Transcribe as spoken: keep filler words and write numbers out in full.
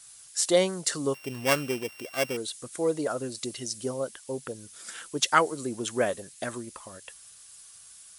staying to look in wonder with the others before the others did his gillet open, which outwardly was red in every part.